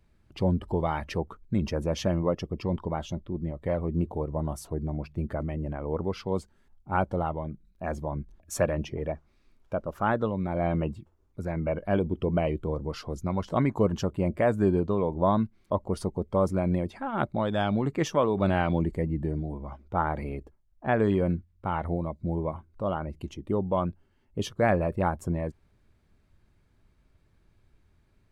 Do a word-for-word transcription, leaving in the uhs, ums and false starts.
Csontkovácsok. Nincs ezzel semmi baj, csak a csontkovácsnak tudnia kell, hogy mikor van az, hogy na most inkább menjen el orvoshoz. Általában ez van szerencsére. Tehát a fájdalomnál elmegy az ember, előbb-utóbb eljut orvoshoz. Na most, amikor csak ilyen kezdődő dolog van, akkor szokott az lenni, hogy hát majd elmúlik, és valóban elmúlik egy idő múlva, pár hét. Előjön pár hónap múlva, talán egy kicsit jobban, és akkor el lehet játszani ez.